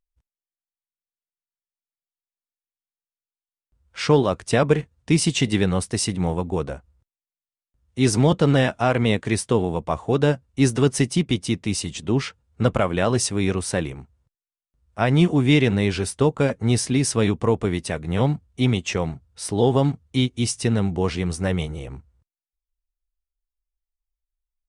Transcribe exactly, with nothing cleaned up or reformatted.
Шел октябрь тысяча девяносто седьмого года. Измотанная армия крестового похода из двадцати пяти тысяч душ направлялась в Иерусалим. Они уверенно и жестоко несли свою проповедь огнем и мечом, словом и истинным Божьим знамением.